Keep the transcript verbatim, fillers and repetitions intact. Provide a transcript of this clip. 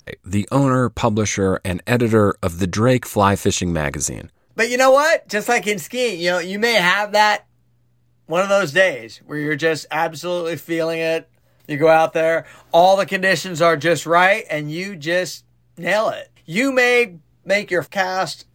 the owner, publisher, and editor of the Drake Fly Fishing magazine. But you know what? Just like in skiing, you know, you may have that one of those days where you're just absolutely feeling it. You go out there, all the conditions are just right, and you just nail it. You may make your cast